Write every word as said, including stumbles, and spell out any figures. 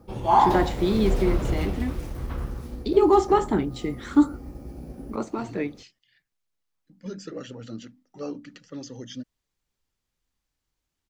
atividade física, etcétera. E eu gosto bastante. Gosto bastante. Por que você gosta bastante? Qual, o que que foi na sua rotina?